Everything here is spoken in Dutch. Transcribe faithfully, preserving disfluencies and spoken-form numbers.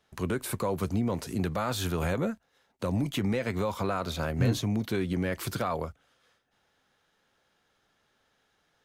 product verkopen wat niemand in de basis wil hebben, dan moet je merk wel geladen zijn. Mensen hmm. moeten je merk vertrouwen.